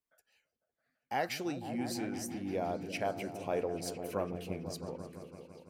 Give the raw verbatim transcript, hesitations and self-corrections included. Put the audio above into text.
actually uses the uh, the chapter titles from King's book.